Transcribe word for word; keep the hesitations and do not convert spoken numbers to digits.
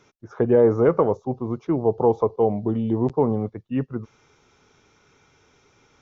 Исходя из этого, суд изучил вопрос о том, были ли выполнены такие предусмотренные